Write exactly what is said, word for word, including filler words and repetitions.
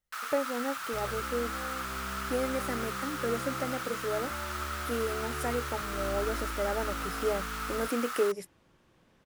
Personas que a veces tienen esa meta, pero son tan apresuradas que no sale como ellos esperaban o quisieran, y no siente que